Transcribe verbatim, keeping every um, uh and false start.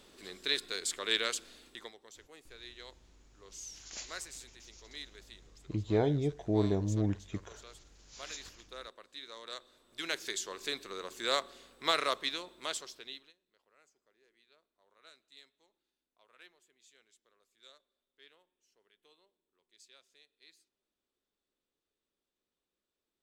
tienen tres escaleras y como consecuencia de ello los más de sesenta y cinco mil vecinos Я не Коля, мультик. van a disfrutar a partir de ahora de un acceso al centro de la ciudad más rápido, más sostenible, mejorarán su calidad de vida, ahorrarán tiempo, ahorraremos emisiones para la ciudad, pero sobre todo lo que se hace es